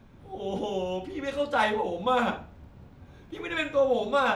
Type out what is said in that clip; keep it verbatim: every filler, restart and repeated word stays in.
โอ้โหพี่ไม่เข้าใจผมอ่ะพี่ไม่ได้เป็นตัวผมอ่ะ